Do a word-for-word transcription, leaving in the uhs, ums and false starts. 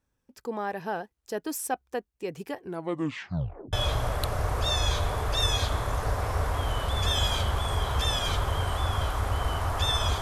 कुमारः चतुःसप्तत्यधिक नवदश